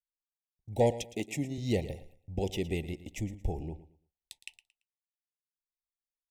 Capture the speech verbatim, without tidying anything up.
Got e chuny yiende, boche bende e chuny polo.